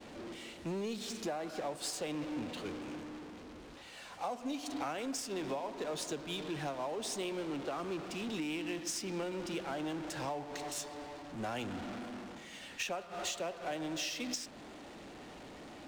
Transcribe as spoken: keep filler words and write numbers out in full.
Nicht gleich auf Senden drücken. Auch nicht einzelne Worte aus der Bibel herausnehmen und damit die Lehre zimmern, die einem taugt. Nein. Statt einen Shitstorm